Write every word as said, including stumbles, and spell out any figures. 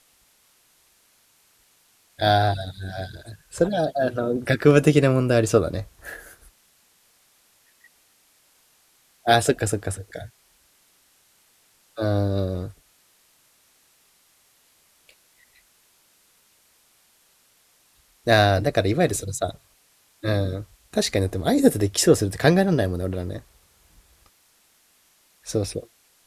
ああ、それは、あの、学部的な問題ありそうだね。ああ、そっかそっかそっか。うーん。ああ、だからいわゆるそのさ、うん。確かに、でも挨拶でキスをするって考えられないもんね、俺らね。そうそう。